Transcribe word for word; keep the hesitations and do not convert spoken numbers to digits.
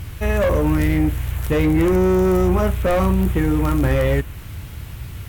Saying you must come to my mate.